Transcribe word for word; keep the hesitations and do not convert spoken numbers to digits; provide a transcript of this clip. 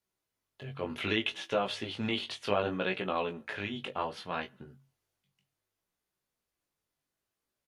Der Konflikt darf sich nicht zu einem regionalen Krieg ausweiten.